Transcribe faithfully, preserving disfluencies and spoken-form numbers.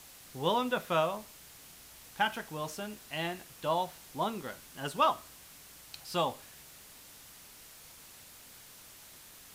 Willem Dafoe, Patrick Wilson, and Dolph Lundgren as well. So